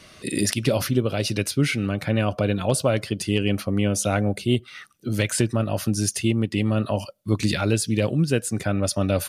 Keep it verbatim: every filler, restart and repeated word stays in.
Es gibt ja auch viele Bereiche dazwischen. Man kann ja auch bei den Auswahlkriterien von mir aus sagen, okay, wechselt man auf ein System, mit dem man auch wirklich alles wieder umsetzen kann, was man da